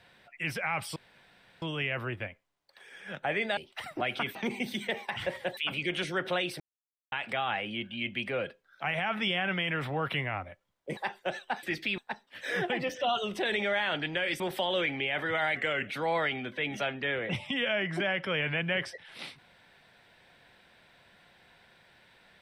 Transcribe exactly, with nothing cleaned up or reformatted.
is absolutely everything. I think that, like, if yeah, if you could just replace that guy, you'd you'd be good. I have the animators working on it. There's people. I just started turning around and notice people following me everywhere I go, drawing the things I'm doing. Yeah, exactly. And then next.